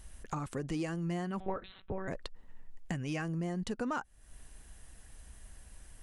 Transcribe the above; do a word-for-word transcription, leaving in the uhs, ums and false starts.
offered the young men a horse for it, and the young men took him up.